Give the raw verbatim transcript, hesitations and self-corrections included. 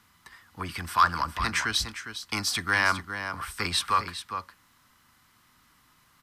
Or you can find them on Pinterest, Instagram, or Facebook.